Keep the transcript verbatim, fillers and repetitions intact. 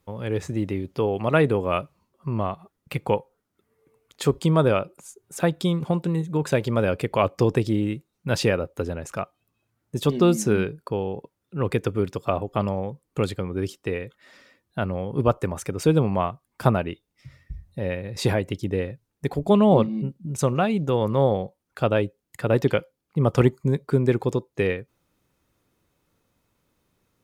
エルエスディー でいうと、まあ、ライドがまあ結構直近までは最近本当にごく最近までは結構圧倒的なシェアだったじゃないですか。でちょっとずつこう、うん、ロケットプールとか他のプロジェクトも出てきてあの奪ってますけど、それでもまあかなり、えー、支配的で、でここの、うん、そのライドの課題課題というか今取り組んでることって